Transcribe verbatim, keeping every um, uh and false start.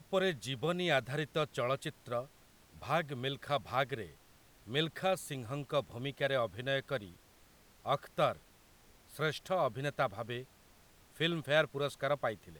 ଉପରେ ଜୀବନୀ ଆଧାରିତ ଚଳଚ୍ଚିତ୍ର 'ଭାଗ୍ ମିଲ୍‌ଖା ଭାଗ୍'ରେ ମିଲ୍‌ଖା ସିଂହଙ୍କ ଭୂମିକାରେ ଅଭିନୟ କରି ଅଖ୍‌ତର୍ ଶ୍ରେଷ୍ଠ ଅଭିନେତା ଭାବେ ଫିଲ୍ମଫେୟାର୍ ପୁରସ୍କାର ପାଇଥିଲେ ।